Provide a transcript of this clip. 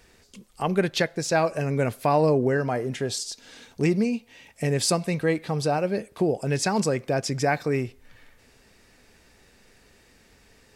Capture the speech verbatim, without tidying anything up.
I'm going to check this out and I'm going to follow where my interests lead me. And if something great comes out of it, cool. And it sounds like that's exactly